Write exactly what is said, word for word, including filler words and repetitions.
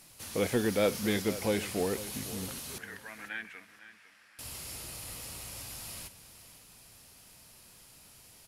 But I figured that'd be a good place for it. You can run an engine.